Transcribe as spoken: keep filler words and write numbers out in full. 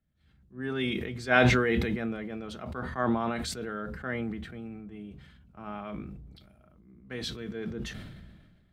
really exaggerate, again, the, again those upper harmonics that are occurring between the, um, basically the, the two